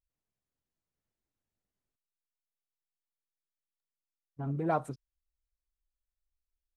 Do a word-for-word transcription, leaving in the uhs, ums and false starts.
كان بيلعب في